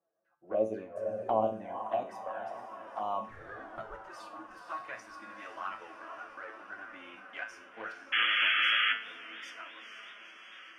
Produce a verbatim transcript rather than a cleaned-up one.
resident on New X-Verse. Um, but like this, this podcast is going to be a lot of overlap, right? We're going to be, yes, of course, we're going to focus on the album.